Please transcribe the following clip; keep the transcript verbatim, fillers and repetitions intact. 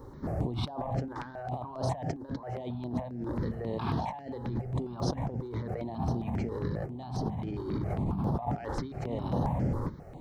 وشاركت مع رؤساء البدرجايين فهم الحالة اللي قدوا يصلحوا بها بينات الناس اللي وقعت فيك